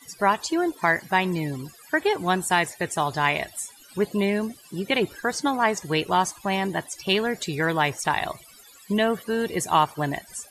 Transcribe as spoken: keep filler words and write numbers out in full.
It's brought to you in part by Noom. Forget one-size-fits-all diets. With Noom, you get a personalized weight loss plan that's tailored to your lifestyle. No food is off limits.